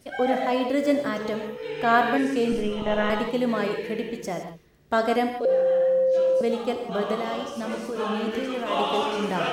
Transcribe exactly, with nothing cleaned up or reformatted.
ഒരു hydrogen atom carbon കേന്ദ്രീകൃത റാഡിക്കലുമായി ഘടിപ്പിച്ചാൽ പകരം വലിക്കൽ ബദലായി നമുക്കൊരു മീഥൈൽ റാഡിക്കൽ ഉണ്ടാകും.